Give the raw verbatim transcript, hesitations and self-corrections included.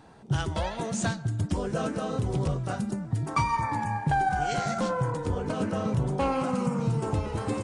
àmọ́ sá olólọ́run ọba.